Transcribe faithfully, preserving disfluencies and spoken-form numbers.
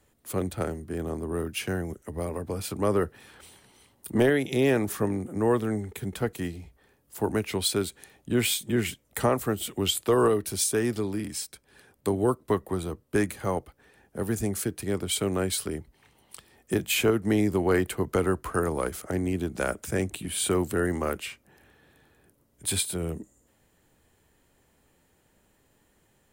fun time being on the road sharing about our Blessed Mother. Mary Ann from Northern Kentucky, Fort Mitchell, says, your, your conference was thorough to say the least. The workbook was a big help. Everything fit together so nicely. It showed me the way to a better prayer life. I needed that. Thank you so very much. Just a